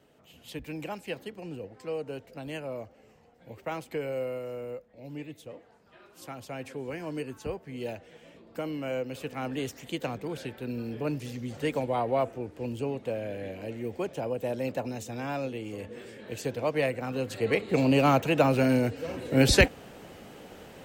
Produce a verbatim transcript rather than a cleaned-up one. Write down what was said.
C'est une grande fierté pour nous autres. Là. De toute manière, euh, je pense qu'on euh, mérite ça. Sans, sans être chauvin, on mérite ça. Puis, euh, comme euh, M. Tremblay a expliqué tantôt, c'est une bonne visibilité qu'on va avoir pour, pour nous autres euh, à l'Ioukout. Ça va être à l'international, et, et cetera, puis à la grandeur du Québec. Puis on est rentré dans un, un secteur